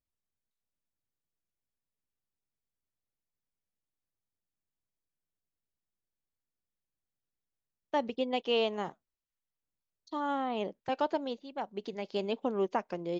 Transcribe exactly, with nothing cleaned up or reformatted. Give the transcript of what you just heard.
แต่ Begin Again อ่ะใช่แต่ก็จะมีที่แบบ Begin Again ที่คนรู้จักกันเย